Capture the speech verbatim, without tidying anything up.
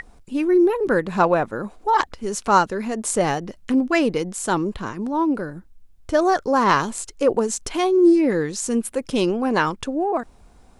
He remembered, however, what his father had said, and waited some time longer, till at last it was ten years since the king went out to war.